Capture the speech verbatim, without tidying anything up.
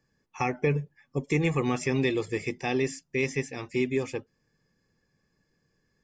Harper obtiene información de los vegetales, peces, anfibios, reptiles,